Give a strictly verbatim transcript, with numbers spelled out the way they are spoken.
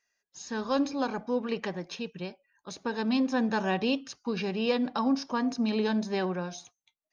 Segons la República de Xipre, els pagaments endarrerits pujarien a uns quants milions d'euros.